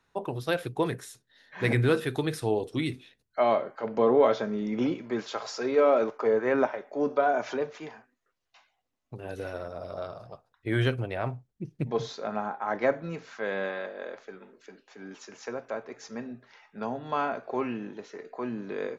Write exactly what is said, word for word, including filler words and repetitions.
هو كان قصير في الكوميكس، لكن دلوقتي في الكوميكس هو طويل. اه كبروه عشان يليق بالشخصية القيادية اللي هيقود بقى افلام فيها. هذا هيو جاكمان يا عم. بص انا عجبني في في الم- في في السلسله بتاعت اكس مين ان هما كل س- كل